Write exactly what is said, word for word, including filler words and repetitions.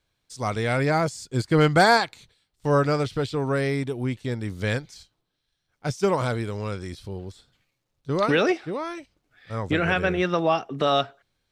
Slotty Adios is coming back for another special raid weekend event. I still don't have either one of these fools. Do I? Really? Do I? I don't you don't have I do. any of the lot the